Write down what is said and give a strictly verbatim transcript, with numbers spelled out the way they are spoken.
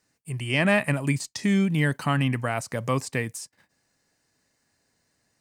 Indiana, and at least two near Kearney, Nebraska, both states